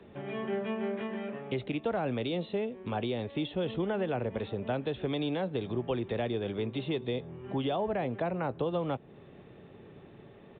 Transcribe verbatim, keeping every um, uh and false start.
Escritora almeriense, María Enciso es una de las representantes femeninas del grupo literario del veintisiete, cuya obra encarna toda una